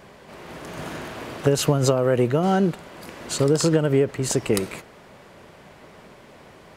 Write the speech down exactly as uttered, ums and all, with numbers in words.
This one's already gone, so this is going to be a piece of cake.